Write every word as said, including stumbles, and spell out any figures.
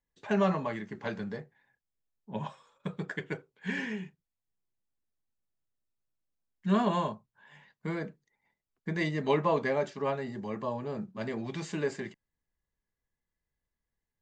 팔만 원 막 이렇게 팔던데. 어, 그, 어, 어. 그, 근데 이제 멀바우, 내가 주로 하는 이제 멀바우는 만약 우드 슬랫을